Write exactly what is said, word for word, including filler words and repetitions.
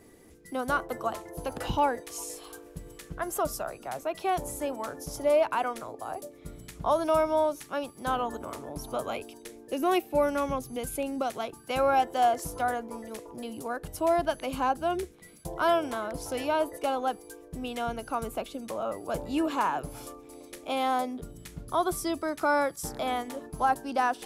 No, not the glides, the carts. I'm so sorry, guys. I can't say words today. I don't know why. All the normals, I mean, not all the normals, but like, there's only four normals missing, but like, they were at the start of the New York tour that they had them. I don't know. So you guys gotta let me know in the comment section below what you have. And all the super carts and Black Bee Dash